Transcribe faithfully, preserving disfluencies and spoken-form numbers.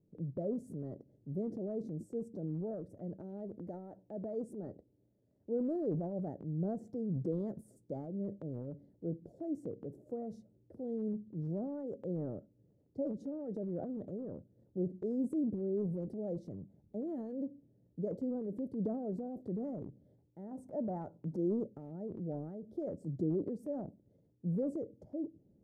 basement ventilation system works, and I've got a basement. Remove all that musty, damp, stagnant air. Replace it with fresh, clean, dry air. Take charge of your own air with Easy Breathe ventilation and get two hundred fifty dollars off today. Ask about D I Y kits. Do it yourself. Visit take